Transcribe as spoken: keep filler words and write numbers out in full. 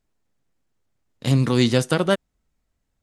En rodillas tardaría